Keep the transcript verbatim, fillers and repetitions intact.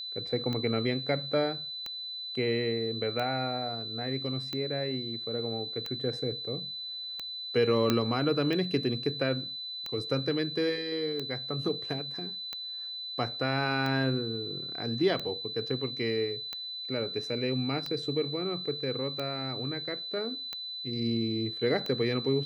¿Cachai? Como que no habían cartas que en verdad nadie conociera y fuera como, ¿qué chucha es esto? Pero lo malo también es que tenés que estar constantemente gastando plata para estar al día, po, po, ¿cachai? Porque, claro, te sale un mazo, es súper bueno, después te derrota una carta y fregaste, pues ya no puedes